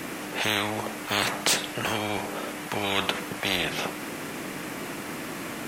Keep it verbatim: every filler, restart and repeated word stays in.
Hyw at nhw bod bydd.